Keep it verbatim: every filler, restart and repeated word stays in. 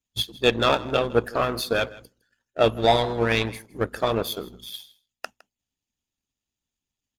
did not know the concept of long-range reconnaissance.